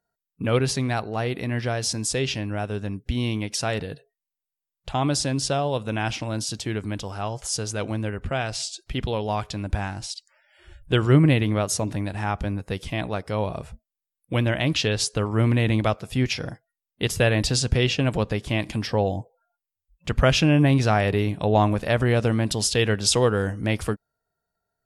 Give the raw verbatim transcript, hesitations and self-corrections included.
noticing that light, energized sensation rather than being excited. Thomas Insel of the National Institute of Mental Health says that when they're depressed, people are locked in the past. They're ruminating about something that happened that they can't let go of. When they're anxious, they're ruminating about the future. It's that anticipation of what they can't control. Depression and anxiety, along with every other mental state or disorder, make for